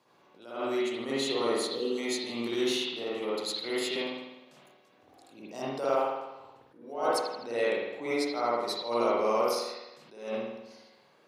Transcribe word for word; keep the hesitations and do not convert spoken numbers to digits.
language, you make sure it's always English, then your description. You enter what the quiz app is all about, then